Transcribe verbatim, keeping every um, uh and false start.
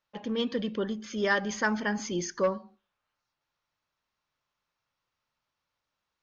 Dipartimento di polizia di San Francisco.